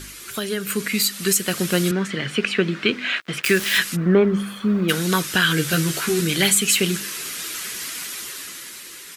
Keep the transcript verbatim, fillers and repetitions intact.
Troisième focus de cet accompagnement, c'est la sexualité, parce que même si on n'en parle pas beaucoup, mais la sexualité